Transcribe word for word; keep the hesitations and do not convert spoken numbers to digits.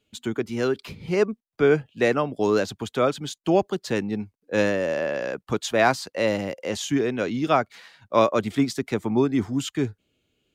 stykker. De havde et kæmpe landområde, altså på størrelse med Storbritannien, øh, på tværs af, af Syrien og Irak, og, og de fleste kan formodentlig huske